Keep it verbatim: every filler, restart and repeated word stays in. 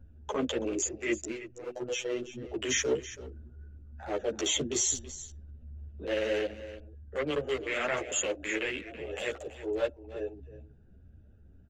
containaysa beediyeeda kula shay muqdisho xaafadda shibis cumar buu ciyaaraha kusoo biiray heerka koowaad